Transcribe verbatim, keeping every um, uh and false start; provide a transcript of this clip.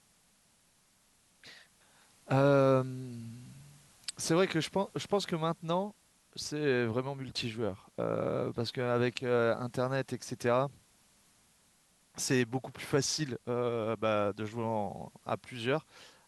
Euh, c'est vrai que je pense, je pense que maintenant, c'est vraiment multijoueur. Euh, parce qu'avec euh, Internet, et cetera, c'est beaucoup plus facile euh, bah, de jouer en- à plusieurs.